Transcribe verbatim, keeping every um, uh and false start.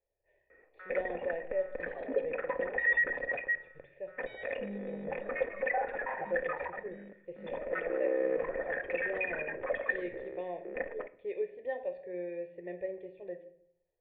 Parce que là, en terre à terre, tu discutes avec ton pote, tu peux tout faire, quoi. Mmh. Et ça, c'est trop cool. Et c'est justement ça qui est, qui est trop bien, euh, qui, est, qui, enfin, qui est aussi bien parce que c'est même pas une question d'être